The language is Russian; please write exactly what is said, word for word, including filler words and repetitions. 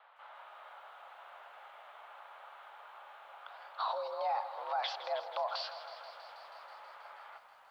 Хуйня, ваш Сбербокс.